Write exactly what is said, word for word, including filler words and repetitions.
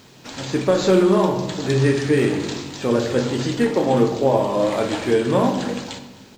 C'est pas seulement des effets sur la spasticité, comme on le croit habituellement,